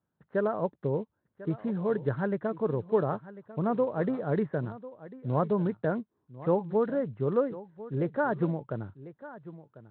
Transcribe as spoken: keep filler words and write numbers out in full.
ᱪᱟᱞᱟᱜ ᱚᱠᱛᱚ ᱠᱤᱪᱷᱤ ᱦᱚᱲ ᱡᱟᱦᱟᱸ ᱞᱮᱠᱟ ᱠᱚ ᱨᱚᱯᱚᱲᱟ ᱚᱱᱟ ᱫᱚ ᱟᱹᱰᱤ ᱟᱹᱲᱤᱥᱟᱱᱟ᱾ ᱱᱚᱣᱟ ᱫᱚ ᱢᱤᱫᱴᱟᱝ ᱪᱚᱠᱵᱳর্ড ᱨᱮ ᱡᱚᱞᱚᱭ ᱞᱮᱠᱟ ᱟᱸᱡᱚᱢᱚᱜ ᱠᱟᱱᱟ।